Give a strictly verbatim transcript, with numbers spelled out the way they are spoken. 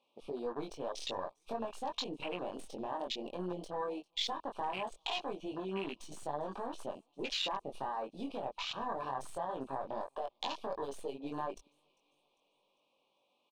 For your retail store, from accepting payments to managing inventory, Shopify has everything you need to sell in person. With Shopify, you get a powerhouse selling partner that effortlessly unites